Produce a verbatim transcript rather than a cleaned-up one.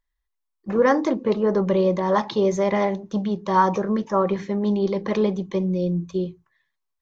Durante il periodo Breda la chiesa era adibita a dormitorio femminile per le dipendenti.